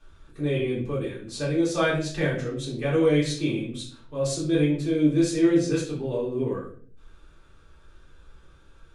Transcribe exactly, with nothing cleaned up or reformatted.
The Canadian put in, setting aside his tantrums and getaway schemes while submitting to this irresistible allure.